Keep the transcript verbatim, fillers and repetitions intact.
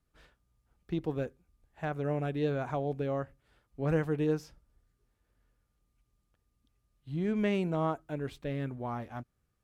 people that have their own idea about how old they are, whatever it is. You may not understand why I'm